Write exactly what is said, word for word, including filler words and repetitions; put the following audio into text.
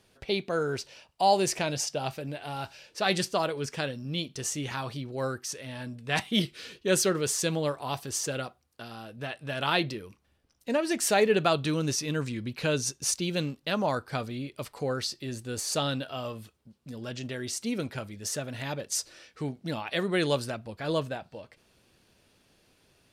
papers, all this kind of stuff. And uh, so I just thought it was kind of neat to see how he works, and that he, he has sort of a similar office setup uh, that, that I do. And I was excited about doing this interview because Stephen M R Covey, of course, is the son of, you know, legendary Stephen Covey, The Seven Habits, who, you know, everybody loves that book. I love that book.